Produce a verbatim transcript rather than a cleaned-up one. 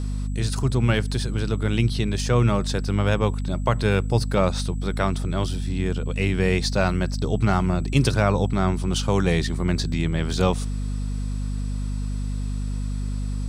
is het goed om even tussen... We zullen ook een linkje in de show notes zetten, maar we hebben ook een aparte podcast op het account van Elsevier E W staan met de opname, de integrale opname van de schoollezing voor mensen die hem even zelf